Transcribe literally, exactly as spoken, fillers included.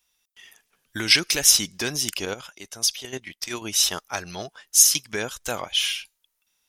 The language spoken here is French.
Le jeu classique d'Unzicker est inspiré du théoricien allemand Siegbert Tarrasch.